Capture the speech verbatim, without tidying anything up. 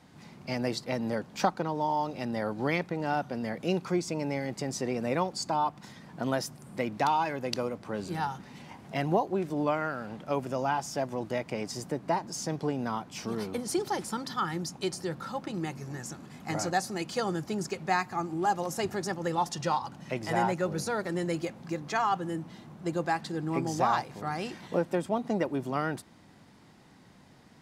And, they, and they're trucking along, and they're ramping up, and they're increasing in their intensity, and they don't stop unless they die or they go to prison. Yeah. And what we've learned over the last several decades is that that's simply not true. And it seems like sometimes it's their coping mechanism. And right. so that's when they kill, and then things get back on level. Let's say, for example, they lost a job. Exactly. And then they go berserk, and then they get, get a job, and then they go back to their normal exactly. life, right? Well, if there's one thing that we've learned